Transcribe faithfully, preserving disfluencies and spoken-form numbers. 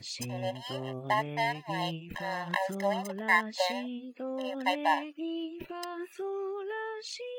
しドレミファソラシドレミファソラシ